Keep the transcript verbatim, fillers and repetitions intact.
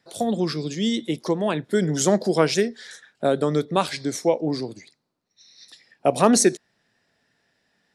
apprendre aujourd'hui et comment elle peut nous encourager dans notre marche de foi aujourd'hui. Abraham, c'est